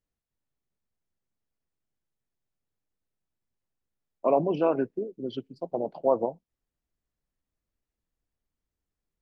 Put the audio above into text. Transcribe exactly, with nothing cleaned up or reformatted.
Alors moi, j'ai arrêté, mais j'ai fait ça pendant trois ans.